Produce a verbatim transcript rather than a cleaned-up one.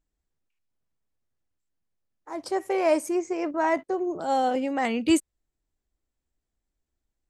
अच्छा, फिर ऐसी सी बात, तुम ह्यूमैनिटीज